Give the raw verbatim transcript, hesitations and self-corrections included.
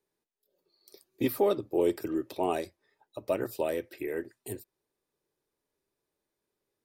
Before the boy could reply, a butterfly appeared and